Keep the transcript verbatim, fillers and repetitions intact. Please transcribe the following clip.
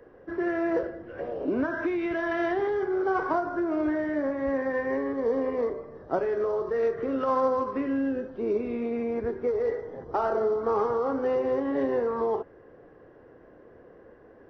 अरे लो देख लो दिल चीर के अरमाने